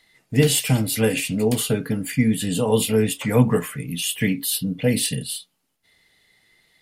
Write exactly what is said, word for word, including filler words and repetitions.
This translation also confuses Oslo's geography, streets and places.